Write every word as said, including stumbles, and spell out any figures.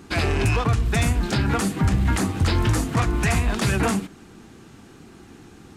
Dance rhythm. Dance rhythm.